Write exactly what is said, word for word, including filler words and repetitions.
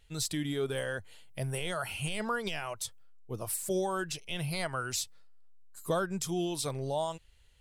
in the studio there, and they are hammering out with a forge and hammers, garden tools and long